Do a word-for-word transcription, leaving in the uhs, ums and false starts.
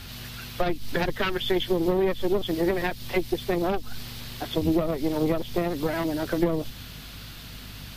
I had a conversation with Louie. I said, listen, you're going to have to take this thing over. I said, we got, you know, we got to stand the ground. We're not going to be able to